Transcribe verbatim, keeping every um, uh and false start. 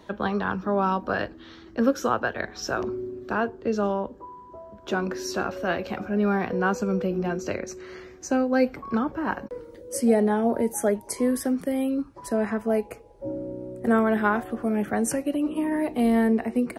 laying down for a while, but it looks a lot better. So that is all junk stuff that I can't put anywhere, and that's what I'm taking downstairs. So like, not bad. So yeah, now it's like two something, so I have like an hour and a half before my friends start getting here, and I think